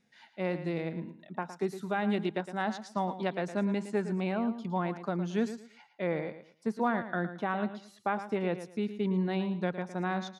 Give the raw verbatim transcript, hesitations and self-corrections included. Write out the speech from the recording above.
Euh, de, parce que souvent, il y a des personnages qui sont, ils appellent ça missus Male, qui vont être comme juste, euh, tu sais, soit un, un calque super stéréotypé féminin d'un personnage